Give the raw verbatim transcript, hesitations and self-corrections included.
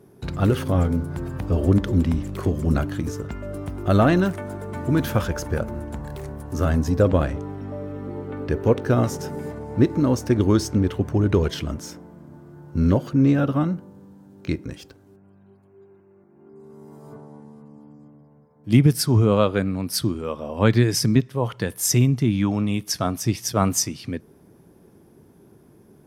Alle Fragen rund um die Corona-Krise. Alleine und mit Fachexperten. Seien Sie dabei. Der Podcast mitten aus der größten Metropole Deutschlands. Noch näher dran? Geht nicht. Liebe Zuhörerinnen und Zuhörer, heute ist Mittwoch, der zehnten Juni zweitausendzwanzig mit